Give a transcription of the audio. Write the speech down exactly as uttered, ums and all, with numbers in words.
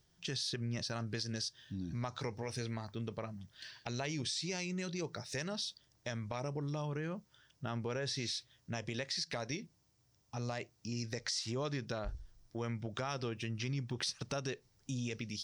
και σε, μια, σε ένα business ναι. μακροπρόθεσμα το πράγμα. Αλλά η ουσία είναι ότι ο καθένας είναι πάρα πολύ ωραίο να μπορέσεις να επιλέξεις κάτι, αλλά η δεξιότητα που είναι που κάτω και εκείνη που εξαρτάται η επιτυχία